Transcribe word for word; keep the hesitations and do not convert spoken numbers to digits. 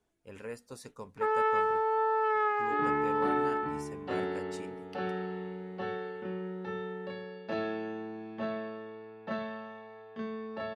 El resto se completa con recluta peruana y se embarca a Chile.